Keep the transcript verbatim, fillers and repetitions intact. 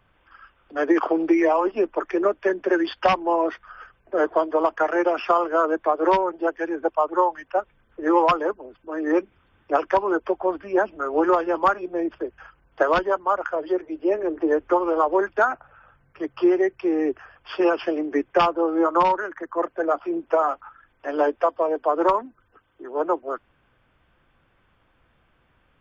me dijo un día, oye, ¿por qué no te entrevistamos eh, cuando la carrera salga de Padrón, ya que eres de Padrón y tal? Y digo, vale, pues muy bien. Y al cabo de pocos días me vuelvo a llamar y me dice, te va a llamar Javier Guillén, el director de la Vuelta, que quiere que seas el invitado de honor, el que corte la cinta en la etapa de Padrón. Y bueno, pues